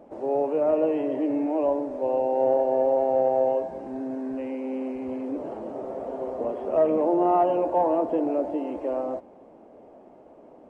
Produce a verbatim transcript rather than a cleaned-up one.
المغضوب عليهم ولا الضالين واسألهم عن القرية التي كانت